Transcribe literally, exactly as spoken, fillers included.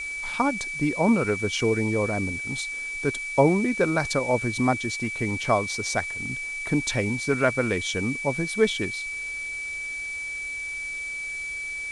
had the honour of assuring your eminence that only the letter of His Majesty King Charles the Second contains the revelation of his wishes.